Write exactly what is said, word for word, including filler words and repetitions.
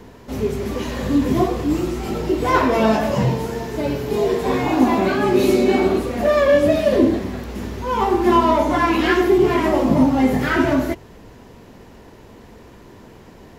That worked. Oh no, right, I think I don't